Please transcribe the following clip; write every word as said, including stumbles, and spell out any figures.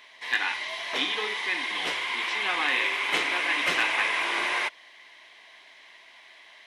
から黄色い線の内側へお下がりください。